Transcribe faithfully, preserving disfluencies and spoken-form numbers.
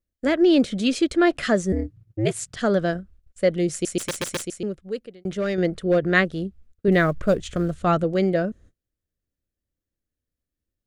"Let me introduce you to my cousin, Miss Tulliver," said Lucy, with wicked enjoyment toward Maggie, who now approached from the farther window.